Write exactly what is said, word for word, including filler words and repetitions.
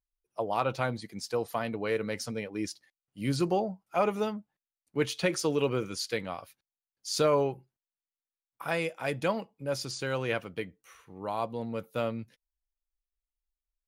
a lot of times you can still find a way to make something at least usable out of them, which takes a little bit of the sting off. So I I don't necessarily have a big problem with them.